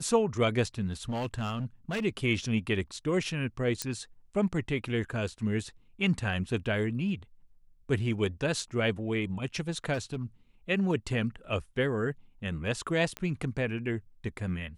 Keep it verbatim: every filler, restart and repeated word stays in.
A sole druggist in a small town might occasionally get extortionate prices from particular customers in times of dire need, but he would thus drive away much of his custom and would tempt a fairer and less grasping competitor to come in.